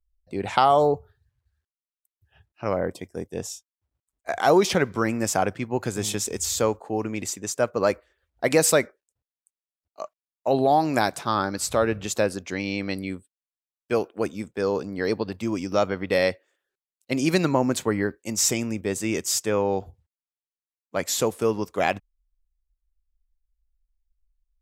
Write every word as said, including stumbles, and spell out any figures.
dude. How, how do I articulate this? I always try to bring this out of people because it's just, it's so cool to me to see this stuff. But like, I guess like uh, along that time, it started just as a dream and you've built what you've built and you're able to do what you love every day. And even the moments where you're insanely busy, it's still like so filled with gratitude.